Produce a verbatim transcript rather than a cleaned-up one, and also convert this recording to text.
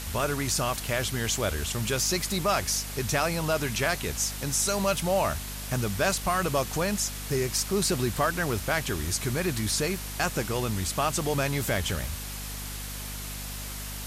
Buttery soft cashmere sweaters from just sixty bucks, Italian leather jackets, and so much more. And the best part about Quince, they exclusively partner with factories committed to safe, ethical, and responsible manufacturing.